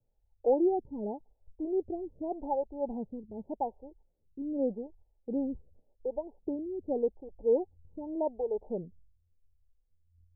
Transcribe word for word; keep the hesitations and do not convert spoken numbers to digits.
ওড়িয়া ছাড়া তিনি প্রায় সব ভারতীয় ভাষার পাশাপাশি ইংরেজি, রুশ এবং স্পেনীয় চলচ্চিত্রেও সংলাপ বলেছেন।